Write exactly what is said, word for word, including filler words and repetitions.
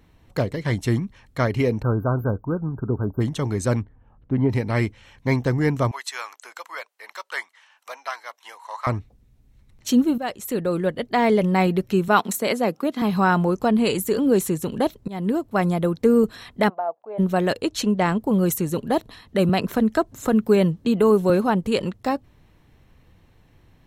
cải cách hành chính, cải thiện thời gian giải quyết thủ tục hành chính cho người dân. Tuy nhiên hiện nay, ngành tài nguyên và môi trường từ cấp huyện đến cấp tỉnh vẫn đang gặp nhiều khó khăn. Chính vì vậy, sửa đổi luật đất đai lần này được kỳ vọng sẽ giải quyết hài hòa mối quan hệ giữa người sử dụng đất, nhà nước và nhà đầu tư, đảm bảo quyền và lợi ích chính đáng của người sử dụng đất, đẩy mạnh phân cấp, phân quyền, đi đôi với hoàn thiện các